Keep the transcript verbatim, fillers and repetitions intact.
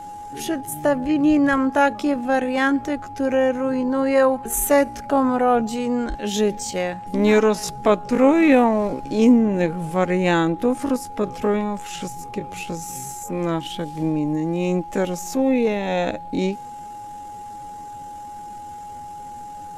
Przedstawili nam takie warianty, które rujnują setkom rodzin życie. Nie rozpatrują innych wariantów, rozpatrują wszystkie przez nasze gminy. Nie interesuje ich